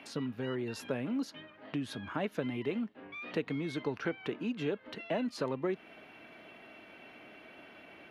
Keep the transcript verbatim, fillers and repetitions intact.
some various things, do some hyphenating, take a musical trip to Egypt, and celebrate